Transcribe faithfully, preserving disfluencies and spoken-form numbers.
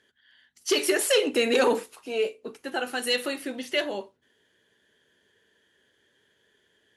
Tinha que ser assim, entendeu? Porque o que tentaram fazer foi filme de terror.